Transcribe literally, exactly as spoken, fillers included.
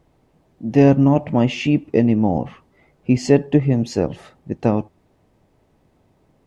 "They're not my sheep anymore," he said to himself, without